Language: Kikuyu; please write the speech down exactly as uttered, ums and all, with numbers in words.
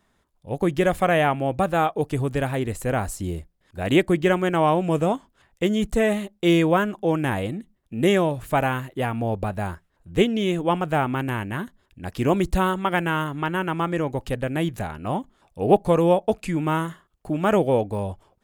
Ũkũingĩra bara ya Mombatha ũkĩhũthĩra Haile Selassie. Ngari ĩkũingĩra mwena wa ũmotho ĩnyite A one oh nine nĩyo bara ya Mombatha. Thĩinĩ wa mathaa manana na kilomita magana manana ma mĩrongo kenda na ithano ũgũkorwo ũkiuma kuma rũgongo